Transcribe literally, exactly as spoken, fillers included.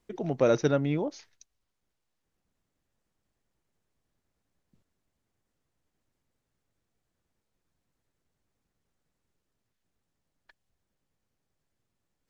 como para ser amigos.